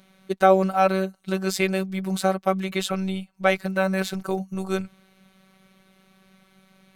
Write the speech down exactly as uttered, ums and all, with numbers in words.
Town आरो लोगोसेनो बिबुंसार पाब्लिकेशननि बायखोन्दा नेरसोनखौ नुगोन।